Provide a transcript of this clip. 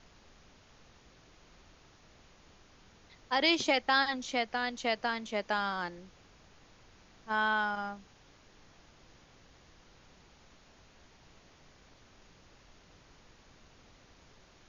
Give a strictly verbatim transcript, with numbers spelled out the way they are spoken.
अरे शैतान शैतान शैतान शैतान। हाँ।